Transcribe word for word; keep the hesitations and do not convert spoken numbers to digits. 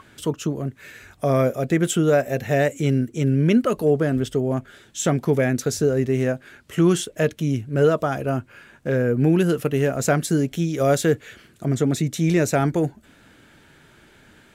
strukturen. Og, og det betyder at have en, en mindre gruppe af investorer, som kunne være interesseret i det her, plus at give medarbejdere øh, mulighed for det her, og samtidig give også, om man så må sige, Geely og Sampo